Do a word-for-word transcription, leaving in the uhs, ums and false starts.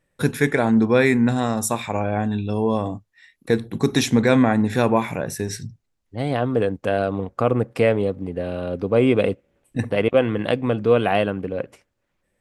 خد فكرة عن دبي إنها صحراء، يعني اللي هو كنت كنتش مجمع إن فيها بحر أساسا. لا يا عم، ده انت من القرن الكام يا ابني؟ ده دبي بقت تقريبا من اجمل دول العالم دلوقتي.